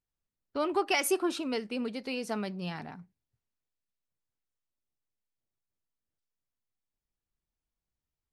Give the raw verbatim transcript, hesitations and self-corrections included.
तो उनको कैसी खुशी मिलती, मुझे तो ये समझ नहीं आ रहा।